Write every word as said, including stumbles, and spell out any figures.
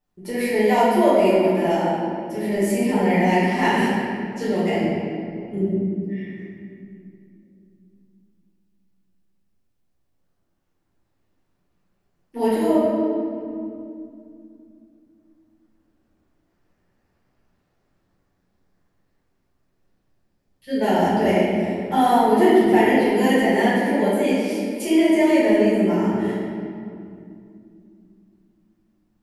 就是要做给我的就是欣赏的人来看这种感觉。嗯。我就是的，对，呃，我就举反正举个简单，就是我自己亲身经历的例子嘛。